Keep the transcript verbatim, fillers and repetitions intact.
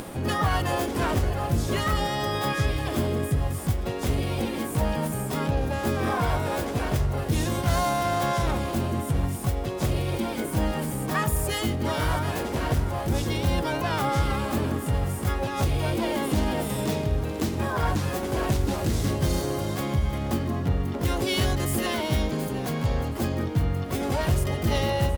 No other God but you. Jesus, Jesus, no other God but you. Jesus, Jesus, I say no other God but you. Jesus, Jesus, no other God but you. You heal the sick, you rest the dead.